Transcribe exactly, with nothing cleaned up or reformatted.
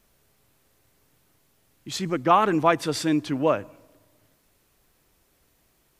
You see, but God invites us into what?